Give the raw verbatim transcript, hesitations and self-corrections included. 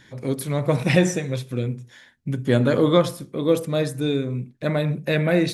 Outros não acontecem, mas pronto, depende. Eu gosto, eu gosto mais de. É mais, é mais